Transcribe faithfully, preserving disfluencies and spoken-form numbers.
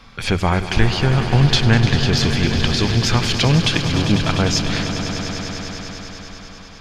Für weibliche und männliche sowie Untersuchungshaft und Jugendarrest.